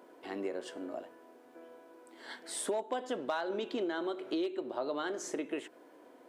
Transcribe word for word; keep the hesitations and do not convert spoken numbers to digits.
ध्यान दे रहे सुनने वाला। स्वपच वाल्मीकि नामक एक भगवान श्री कृष्ण